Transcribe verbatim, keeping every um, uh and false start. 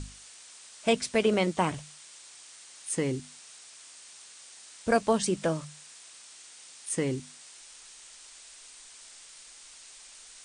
Experimentar. Цель. Propósito. Цель.